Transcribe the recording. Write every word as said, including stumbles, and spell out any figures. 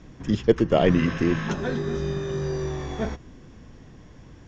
Ich hätte da eine Idee.